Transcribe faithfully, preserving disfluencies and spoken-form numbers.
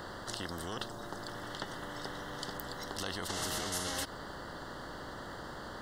geben wird. Gleich öffnet sich irgendwo eine Tür.